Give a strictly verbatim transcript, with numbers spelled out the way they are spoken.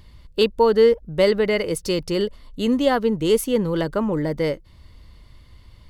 இப்போது பெல்வெடெர் எஸ்டேட்டில் இந்தியாவின் தேசிய நூலகம் உள்ளது.